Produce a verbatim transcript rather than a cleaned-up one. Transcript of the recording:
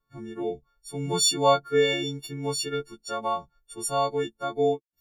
혐의로 송모 씨와 그의 애인 김모 씨를 붙잡아 조사하고 있다고